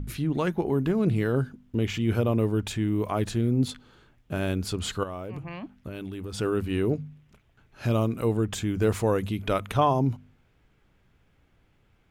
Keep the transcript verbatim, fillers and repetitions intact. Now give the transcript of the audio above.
If you like what we're doing here, make sure you head on over to iTunes and subscribe mm-hmm. and leave us a review. Head on over to therefore I geek dot com.